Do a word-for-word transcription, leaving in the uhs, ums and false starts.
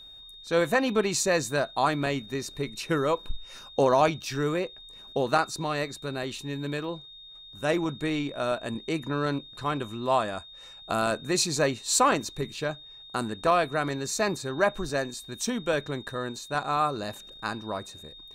So if anybody says that I made this picture up, or I drew it, or that's my explanation in the middle, they would be uh, an ignorant kind of liar. Uh, this is a science picture, and the diagram in the center represents the two Birkeland currents that are left and right of it.